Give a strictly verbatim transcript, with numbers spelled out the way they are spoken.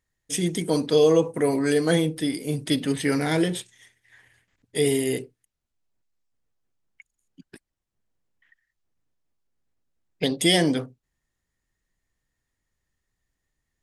City con todos los problemas insti- institucionales. eh, Entiendo.